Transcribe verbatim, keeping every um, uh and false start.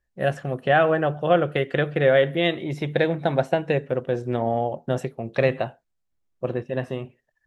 Eras como que, ah, bueno, cojo lo que creo que le va a ir bien. Y sí preguntan bastante, pero pues no, no se concreta, por decir así.